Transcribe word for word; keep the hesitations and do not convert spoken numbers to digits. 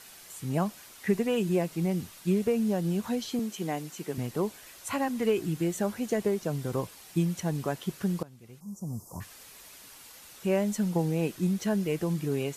있으며 그들의 이야기는 일백 년이 훨씬 지난 지금에도 사람들의 입에서 회자될 정도로 인천과 깊은 관계를 형성했다. 대한성공회 인천 내동교회